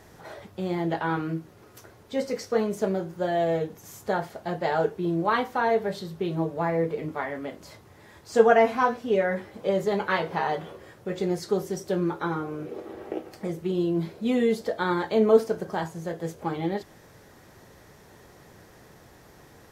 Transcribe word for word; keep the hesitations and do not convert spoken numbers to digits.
and um, just explain some of the stuff about being Wi-Fi versus being a wired environment. So what I have here is an iPad, which in the school system um, is being used uh, in most of the classes at this point. And it's